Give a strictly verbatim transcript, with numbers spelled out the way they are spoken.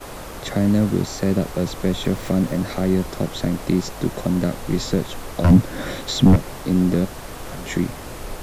China will set up a special fund and hire top scientists to conduct research on smog in the country.